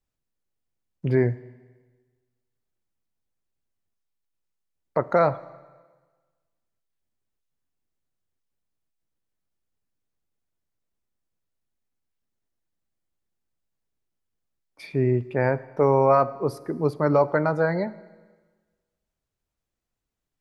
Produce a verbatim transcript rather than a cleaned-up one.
जी। पक्का। ठीक है, तो आप उस उसमें लॉक करना चाहेंगे?